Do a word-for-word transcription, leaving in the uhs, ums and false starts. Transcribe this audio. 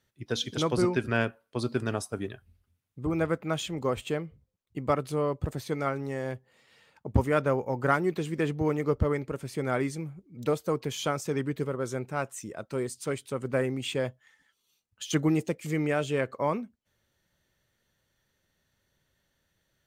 i też, i też no pozytywne, był, pozytywne nastawienie. Był nawet naszym gościem i bardzo profesjonalnie opowiadał o graniu, też widać było u niego pełen profesjonalizm. Dostał też szansę debiutu w reprezentacji, a to jest coś, co wydaje mi się, szczególnie w takim wymiarze jak on,